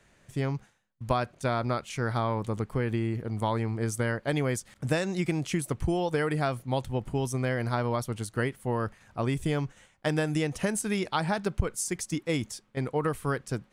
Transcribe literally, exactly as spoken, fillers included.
lithium, but uh, I'm not sure how the liquidity and volume is there. Anyways, then you can choose the pool. They already have multiple pools in there in HiveOS, which is great for a lithium. And then the intensity, I had to put sixty-eight in order for it to